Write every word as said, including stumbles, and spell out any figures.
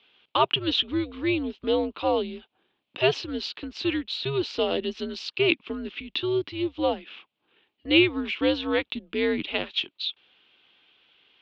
Optimists grew green with melancholia. Pessimists considered suicide as an escape from the futility of life. Neighbors resurrected buried hatchets.